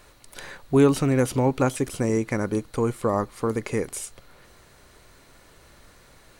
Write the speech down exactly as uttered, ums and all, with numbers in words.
We also need a small plastic snake and a big toy frog for the kids.